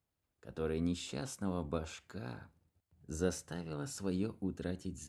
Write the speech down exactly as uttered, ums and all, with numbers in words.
которая несчастного башка заставила свое утратить